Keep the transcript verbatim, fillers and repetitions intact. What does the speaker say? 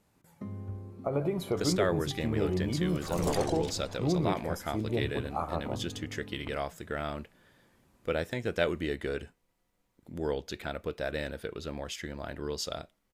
The Star Wars game we looked into was an old rule set that was a lot more complicated, and, and it was just too tricky to get off the ground. But I think that that would be a good world to kind of put that in if it was a more streamlined rule set.